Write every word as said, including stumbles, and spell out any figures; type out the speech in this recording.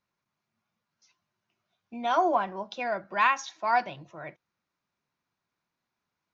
No one will care a brass farthing for it.